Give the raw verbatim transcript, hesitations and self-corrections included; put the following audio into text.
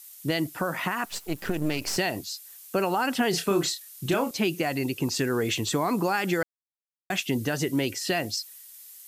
then perhaps it could make sense. But a lot of times folks don't take that into consideration. So I'm glad your question, does it make sense?